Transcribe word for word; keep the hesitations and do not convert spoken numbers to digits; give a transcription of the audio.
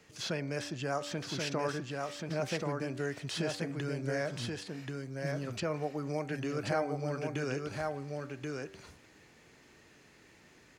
The same message out since we started. Out since I think we've been very consistent doing that. Consistent doing that. You know, telling what we wanted to do and how we wanted to do it. How we wanted to do it.